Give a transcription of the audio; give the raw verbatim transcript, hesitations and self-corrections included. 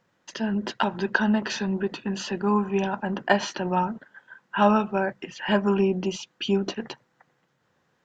Evidence of the connection between Segovia and Esteban, however, is heavily disputed.